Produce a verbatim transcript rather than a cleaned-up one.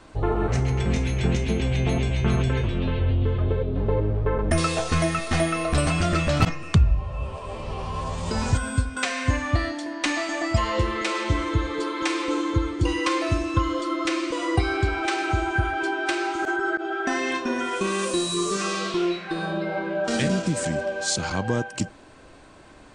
N T V, sahabat kita.